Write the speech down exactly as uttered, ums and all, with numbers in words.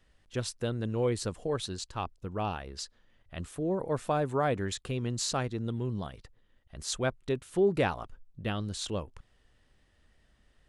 Just then the noise of horses topped the rise, and four or five riders came in sight in the moonlight, and swept at full gallop down the slope.